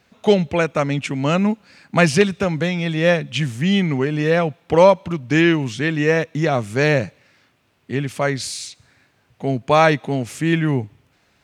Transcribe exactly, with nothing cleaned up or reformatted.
completamente humano, mas ele também ele é divino, ele é o próprio Deus, ele é Yahvé. Ele faz com o Pai, com o Filho,